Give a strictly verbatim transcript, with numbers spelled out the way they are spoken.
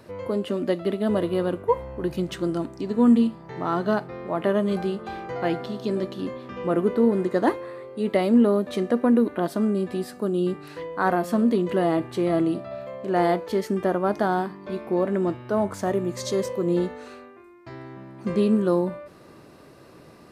కొంచెం దగ్గరగా మరిగే వరకు ఉడికించుకుందాం. ఇదిగోండి బాగా వాటర్ అనేది పైకి కిందకి మరుగుతూ ఉంది కదా. ఈ టైంలో చింతపండు రసంని తీసుకొని ఆ రసం దీంట్లో యాడ్ చేయాలి. ఇలా యాడ్ చేసిన తర్వాత ఈ కూరని మొత్తం ఒకసారి మిక్స్ చేసుకుని దీనిలో